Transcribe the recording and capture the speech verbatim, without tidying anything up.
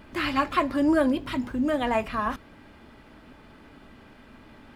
ตายแล้วพันธุ์พื้นเมืองนี่พันธุ์พื้นเมืองอะไรคะ